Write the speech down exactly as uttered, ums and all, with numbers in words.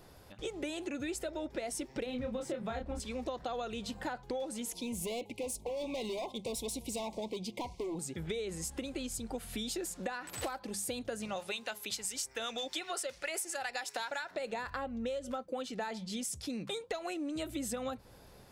E dentro do Stable Pass Premium você vai conseguir um total ali de quatorze skins épicas ou melhor. Então se você fizer uma conta aí de quatorze vezes trinta e cinco fichas, dá quatrocentas e noventa fichas Stumble que você precisará gastar para pegar a mesma quantidade de skin. Então em minha visão aqui